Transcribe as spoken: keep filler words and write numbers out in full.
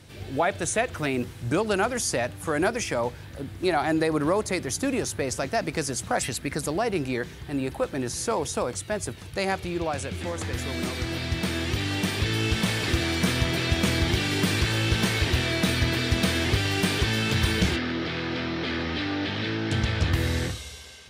wipe the set clean, build another set for another show, you know, and they would rotate their studio space like that because it's precious, because the lighting gear and the equipment is so, so expensive. They have to utilize that floor space over and over again.